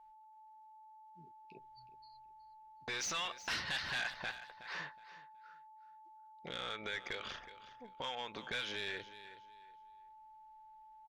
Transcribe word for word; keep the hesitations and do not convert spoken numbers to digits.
deux cents. Ah, d'accord. Bon, en tout cas, j'ai